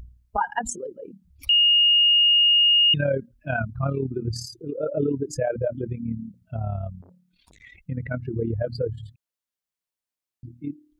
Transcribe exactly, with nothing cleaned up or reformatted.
But absolutely. You know, um, kind of a little bit of a, a little bit sad about living in um, in a country where you have social security. It